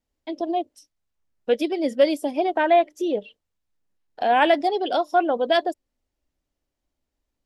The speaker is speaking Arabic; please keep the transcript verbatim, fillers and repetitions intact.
انترنت. فدي بالنسبة لي سهلت عليا كتير. آه، على الجانب الآخر لو بدأت